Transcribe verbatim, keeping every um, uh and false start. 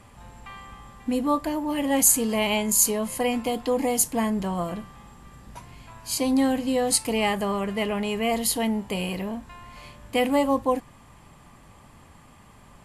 Mi boca guarda silencio frente a tu resplandor. Señor Dios creador del universo entero, te ruego por